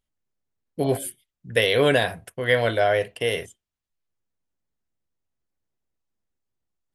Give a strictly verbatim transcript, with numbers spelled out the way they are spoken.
Uf, de una, juguémoslo a ver qué es.